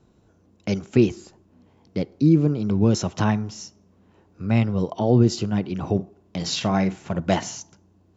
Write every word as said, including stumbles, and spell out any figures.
and faith that even in the worst of times, men will always unite in hope and strive for the best.